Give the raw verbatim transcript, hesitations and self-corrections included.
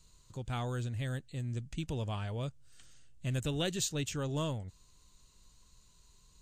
power is inherent in the people of Iowa, and that the legislature alone